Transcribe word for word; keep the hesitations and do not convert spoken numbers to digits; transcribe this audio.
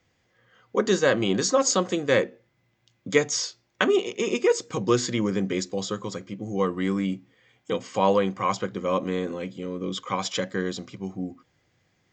What does that mean? It's not something that gets, I mean, it, it gets publicity within baseball circles, like people who are really, you know, following prospect development, like, you know, those cross checkers and people who